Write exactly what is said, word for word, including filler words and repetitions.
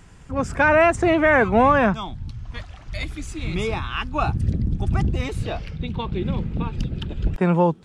Os caras é sem vergonha. Não, é eficiência. Meia água? Competência. Tem coca aí não? Fácil. Tendo voltado.